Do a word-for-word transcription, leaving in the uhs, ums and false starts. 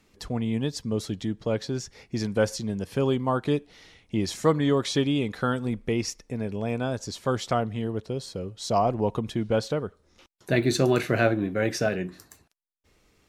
twenty units, mostly duplexes. He's investing in the Philly market. He is from New York City and currently based in Atlanta. It's his first time here with us. So, Saad, welcome to Best Ever. Thank you so much for having me. Very excited.